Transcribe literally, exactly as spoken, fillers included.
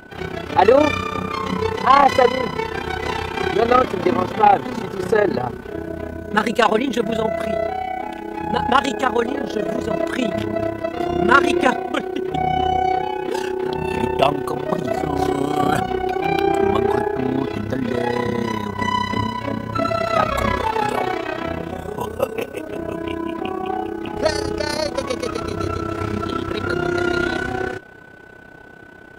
Allô? Ah, salut! Non, non, tu me déranges pas, je suis tout seul, là. Marie-Caroline, je vous en prie. Ma Marie-Caroline, je vous en prie. Marie-Caroline. Il est encore prison. Malgré tout, tout à l'heure. La comprendre.